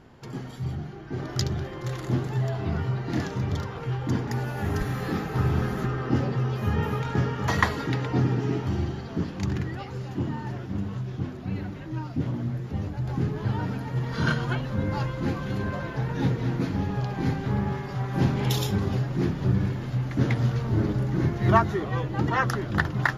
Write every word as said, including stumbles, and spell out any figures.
Grazie, grazie.